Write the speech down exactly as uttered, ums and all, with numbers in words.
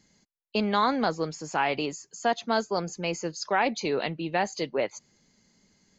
In non-Muslim societies, such Muslims may subscribe to and be vested with